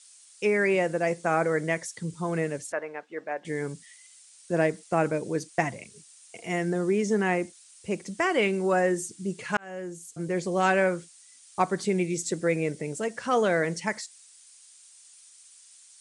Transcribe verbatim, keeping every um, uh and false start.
area that I thought, or next component of setting up your bedroom that I thought about was bedding. And the reason I picked bedding was because there's a lot of opportunities to bring in things like color and texture